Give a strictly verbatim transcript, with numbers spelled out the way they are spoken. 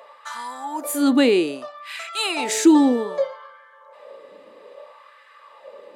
好滋味，欲说